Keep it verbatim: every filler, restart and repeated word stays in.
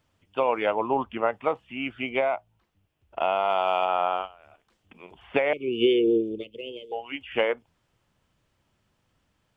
vittoria con l'ultima in classifica, uh, serve una prova convincente